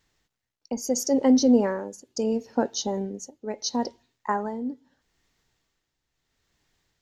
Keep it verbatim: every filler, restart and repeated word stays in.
Assistant engineers: Dave Hutchins, Richard Ellin,